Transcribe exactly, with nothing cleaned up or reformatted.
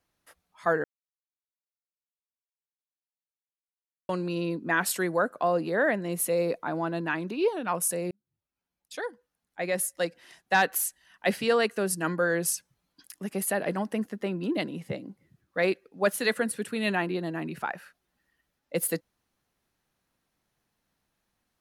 harder. Me mastery work all year and they say I want a ninety and I'll say sure. I guess like that's I feel like those numbers, like I said, I don't think that they mean anything, right? What's the difference between a ninety and a ninety-five? It's the